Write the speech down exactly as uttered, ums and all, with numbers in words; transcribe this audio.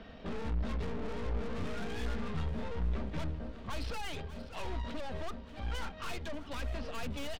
I say! Oh, Clawfoot! I don't like this idea